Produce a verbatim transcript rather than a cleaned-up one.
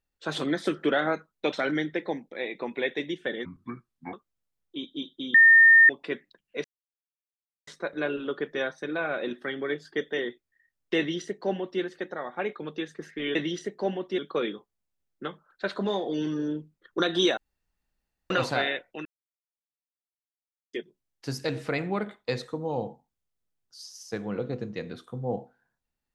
O sea, son una estructura totalmente com eh, completa y diferente, ¿no? Y y y como que es esta la lo que te hace la el framework es que te te dice cómo tienes que trabajar y cómo tienes que escribir, te dice cómo tiene el código, ¿no? O sea, es como un una guía, O una sea, eh, una entonces el framework es como, según lo que te entiendo, es como